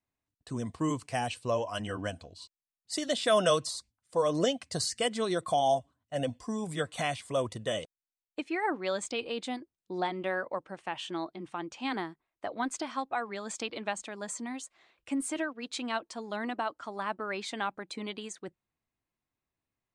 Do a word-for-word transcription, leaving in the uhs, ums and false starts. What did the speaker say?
to improve cash flow on your rentals. See the show notes for a link to schedule your call and improve your cash flow today. If you're a real estate agent, lender, or professional in Fontana that wants to help our real estate investor listeners, consider reaching out to learn about collaboration opportunities with